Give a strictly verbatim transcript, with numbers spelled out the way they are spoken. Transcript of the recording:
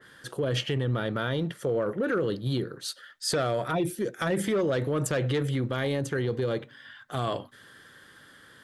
question in my mind for literally years. So I, f- I feel like once I give you my answer, you'll be like, oh,